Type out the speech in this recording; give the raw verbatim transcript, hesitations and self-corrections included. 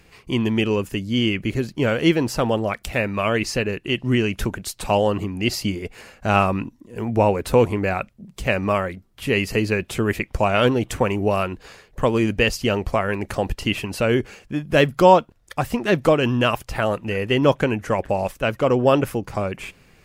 in the middle of the year, because, you know, even someone like Cam Murray said it, it really took its toll on him this year. Um, and while we're talking about Cam Murray, geez, he's a terrific player, only twenty-one, probably the best young player in the competition. So they've got, I think they've got enough talent there. They're not going to drop off. They've got a wonderful coach.